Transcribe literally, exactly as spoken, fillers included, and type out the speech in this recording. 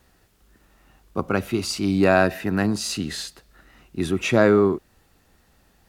По профессии я финансист. Изучаю